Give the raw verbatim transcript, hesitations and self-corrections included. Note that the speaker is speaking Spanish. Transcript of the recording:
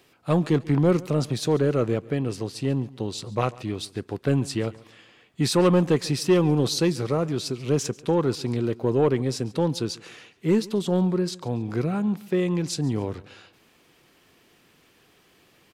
Aunque el primer transmisor era de apenas doscientos vatios de potencia y solamente existían unos seis radios receptores en el Ecuador en ese entonces, estos hombres con gran fe en el Señor